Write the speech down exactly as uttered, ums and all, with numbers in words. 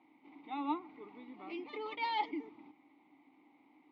क्या हुआ? इंट्रूडर्स